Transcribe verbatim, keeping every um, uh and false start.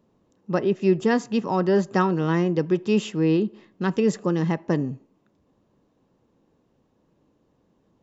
but if you just give orders down the line the British way nothing's gonna happen